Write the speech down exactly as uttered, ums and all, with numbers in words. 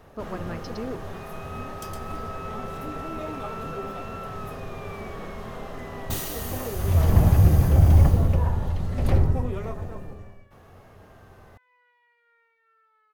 But what am I to do?